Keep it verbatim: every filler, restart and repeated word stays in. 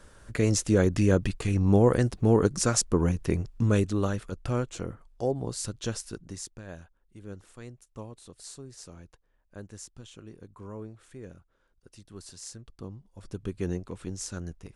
against the idea became more and more exasperating, made life a torture, almost suggested despair, even faint thoughts of suicide, and especially a growing fear that it was a symptom of the beginning of insanity.